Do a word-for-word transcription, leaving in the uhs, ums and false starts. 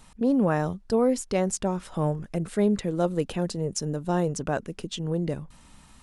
Meanwhile, Doris danced off home and framed her lovely countenance in the vines about the kitchen window.